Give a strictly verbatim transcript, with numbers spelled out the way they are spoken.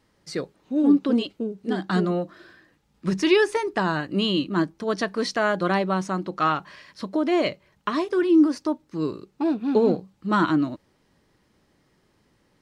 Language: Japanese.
ですよ。本当になあの物流センターに、まあ、到着したドライバーさんとかそこでアイドリングストップを、うんうんうんまあ、あの